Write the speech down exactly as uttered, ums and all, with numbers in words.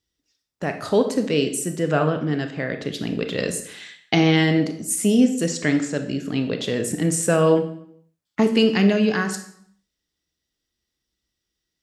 that cultivates the development of heritage languages and sees the strengths of these languages. And so I think, I know you asked